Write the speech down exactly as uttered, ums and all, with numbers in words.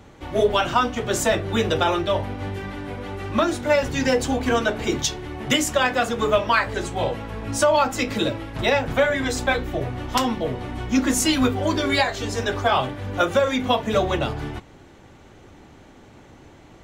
will one hundred percent win the Ballon d'Or. Most players do their talking on the pitch. This guy does it with a mic as well. So articulate, yeah, very respectful, humble. You can see with all the reactions in the crowd, a very popular winner.